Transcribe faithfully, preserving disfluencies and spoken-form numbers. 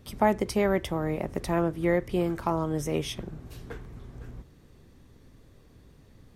occupied the territory at the time of European colonization.